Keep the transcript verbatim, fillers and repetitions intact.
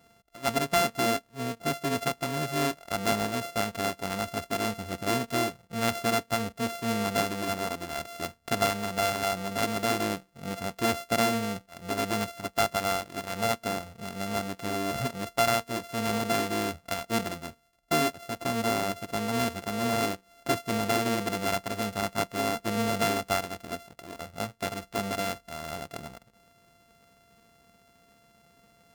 La verità è che in questi diciotto mesi abbiamo visto anche con la nostra esperienza sui clienti nascere tantissimi modelli di lavoro diversi, che vanno da modelli proprio estremi dove viene sfruttata la, il remoto nei modi più disparati, fino a modelli eh, ibridi. E secondo, secondo me, secondo noi, questi modelli ibridi rappresentano proprio il modello target del futuro, eh, per rispondere alla tua domanda.